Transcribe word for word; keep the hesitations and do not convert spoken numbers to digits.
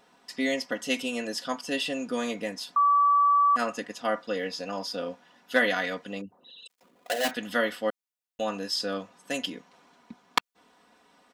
experience partaking in this competition, going against talented guitar players, and also very eye-opening. I have been very fortunate to win this, so thank you.